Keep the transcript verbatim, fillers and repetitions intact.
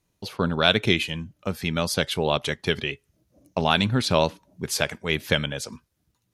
for an eradication of female sexual objectivity, aligning herself with second-wave feminism.